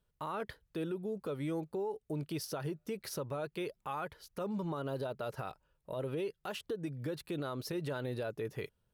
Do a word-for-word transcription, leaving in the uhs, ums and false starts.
आठ तेलुगु कवियों को उनकी साहित्यिक सभा के आठ स्तंभ माना जाता था और वे अष्टदिग्गज के नाम से जाने जाते थे।